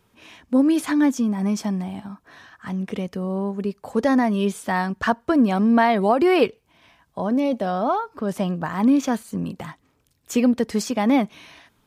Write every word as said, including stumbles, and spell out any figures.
몸이 상하진 않으셨나요? 안 그래도 우리 고단한 일상, 바쁜 연말 월요일 오늘도 고생 많으셨습니다. 지금부터 두 시간은